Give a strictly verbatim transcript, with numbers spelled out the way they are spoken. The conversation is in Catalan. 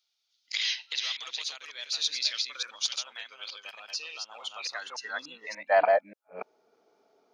Es van proposar diverses missions per demostrar mètodes d'aterratge. La nau espacial Challenger en terra